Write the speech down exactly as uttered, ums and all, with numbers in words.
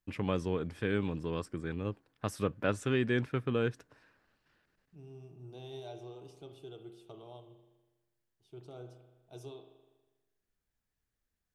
schon mal so in Filmen und sowas gesehen habt. Hast du da bessere Ideen für vielleicht? Mm, Nee, also ich glaube, ich wäre da wirklich verloren. Ich würde halt, also